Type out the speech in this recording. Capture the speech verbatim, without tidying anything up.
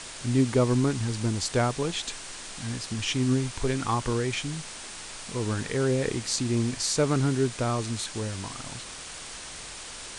A new government has been established and its machinery put in operation over an area exceeding seven hundred thousand square miles.